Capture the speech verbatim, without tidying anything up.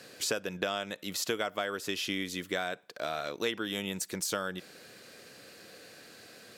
said than done. You've still got virus issues. You've got uh, labor unions concerned.